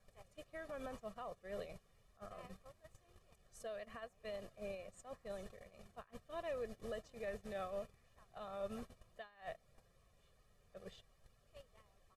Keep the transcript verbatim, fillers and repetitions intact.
take care of my mental health, really. Um, so it has been a self-healing journey. But I thought I would let you guys know um, that I wish